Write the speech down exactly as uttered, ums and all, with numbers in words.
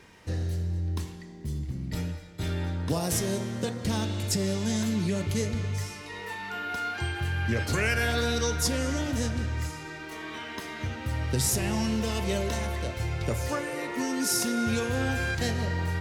Was it the cocktail in your kiss? Your pretty little tyranness, the sound of your laughter, the fragrance in your hair.